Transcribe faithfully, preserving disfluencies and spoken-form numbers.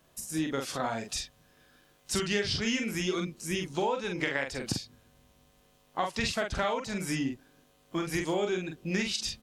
sie befreit. Zu dir schrien sie und sie wurden gerettet. Auf dich vertrauten sie und sie wurden nicht